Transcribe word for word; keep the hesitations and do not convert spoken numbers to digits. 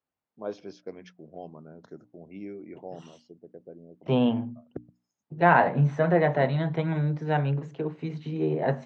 Mais especificamente com Roma, né, com Rio e Roma, Santa Catarina. Sim. Cara, em Santa Catarina tenho muitos amigos que eu fiz de, assim